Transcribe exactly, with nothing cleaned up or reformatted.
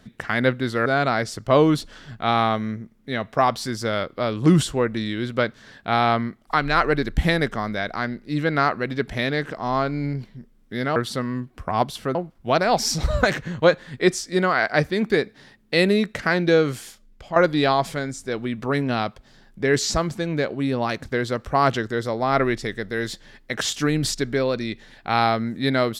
kind of deserve that, I suppose. Um, you know, props is a, a loose word to use, but um, I'm not ready to panic on that. I'm even not ready to panic on, you know, some props for what else? like what it's, you know, I, I think that any kind of part of the offense that we bring up, there's something that we like. There's a project. There's a lottery ticket. There's extreme stability. Um, you know,